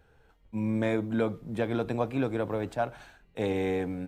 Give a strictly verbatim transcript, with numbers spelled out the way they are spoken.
Me, lo, ya que lo tengo aquí, lo quiero aprovechar. Eh,